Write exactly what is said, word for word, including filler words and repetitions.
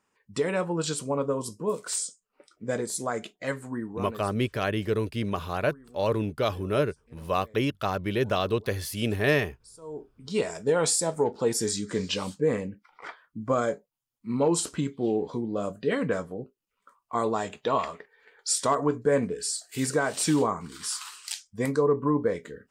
Daredevil is just one of those books that it's like every run. मकामी कारीगरों की महारत और उनका हुनर वाकई काबिले दादो तहसीन है. So yeah, there are several places you can jump in, but most people who love Daredevil are like, dog, start with Bendis. He's got two Omnis. Then go to Brubaker.